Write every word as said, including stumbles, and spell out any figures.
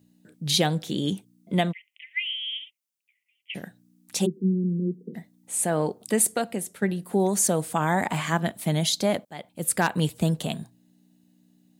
junkie. Number three, nature. Taking nature. So this book is pretty cool so far. I haven't finished it, but it's got me thinking.